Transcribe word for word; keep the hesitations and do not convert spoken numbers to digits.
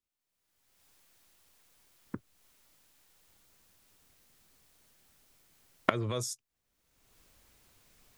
Also was